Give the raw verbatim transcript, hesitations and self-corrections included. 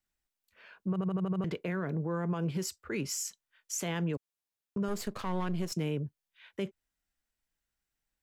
Moses and Aaron were among his priests, Samuel, those who call on his name. They